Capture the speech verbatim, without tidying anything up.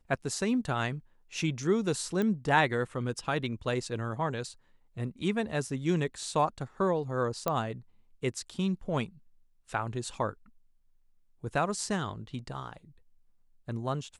At the same time, she drew the slim dagger from its hiding place in her harness, and even as the eunuch sought to hurl her aside, its keen point found his heart. Without a sound he died, and lunged